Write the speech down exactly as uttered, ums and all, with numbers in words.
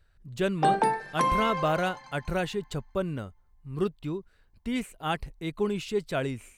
जन्म अठरा बारा अठराशे छप्पन्न, मृत्यू तीस आठ एकोणीसशे चाळीस.